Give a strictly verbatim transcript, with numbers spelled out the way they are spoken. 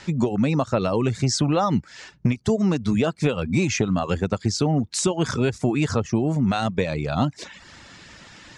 גורמי מחלה ולחיסולם. ניטור מדויק ורגיש של מערכת החיסון הוא צורך רפואי חשוב. מה הבעיה?